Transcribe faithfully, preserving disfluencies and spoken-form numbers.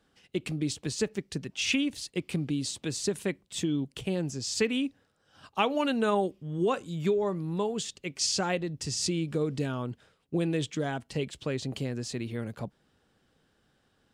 It can be specific to the Chiefs. It can be specific to Kansas City. I want to know what you're most excited to see go down when this draft takes place in Kansas City here in a couple.